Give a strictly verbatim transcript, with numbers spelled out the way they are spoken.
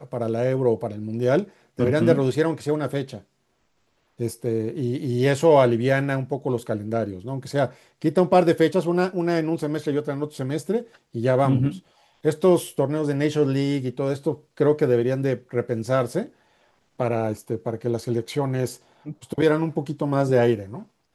para la Euro o para el Mundial, deberían uh-huh. de reducir aunque sea una fecha. Este, y, y eso aliviana un poco los calendarios, ¿no? Aunque sea, quita un par de fechas, una, una en un semestre y otra en otro semestre, y ya vámonos. Uh-huh. Estos torneos de Nation League y todo esto creo que deberían de repensarse para, este, para que las selecciones pues, tuvieran un poquito más de aire, ¿no?